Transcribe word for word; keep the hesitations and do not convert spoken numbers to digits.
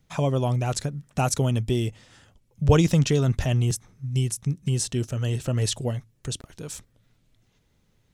however long that's that's going to be. What do you think Jalen Penn needs needs needs to do from a from a scoring perspective?